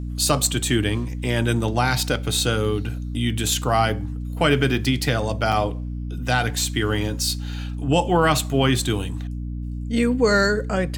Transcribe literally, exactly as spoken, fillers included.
substituting. And in the last episode, you described quite a bit of detail about that experience. What were us boys doing? You were a